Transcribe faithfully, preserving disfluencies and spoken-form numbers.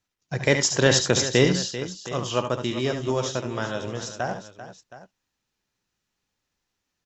Aquests tres castells els repetiríem dues setmanes més tard.